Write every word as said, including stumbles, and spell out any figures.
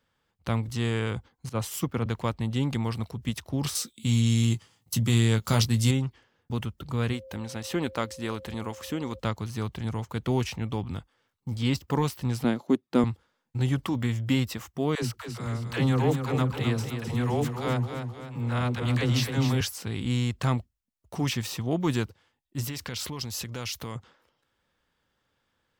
там, где за суперадекватные деньги можно купить курс, и тебе каждый день будут говорить, там, не знаю, сегодня так сделай тренировку, сегодня вот так вот сделай тренировку. Это очень удобно. Есть просто, не знаю, хоть там на Ютубе вбейте в поиск тренировка на пресс, тренировка на там, ягодичные мышцы, и там куча всего будет. Здесь, конечно, сложность всегда, что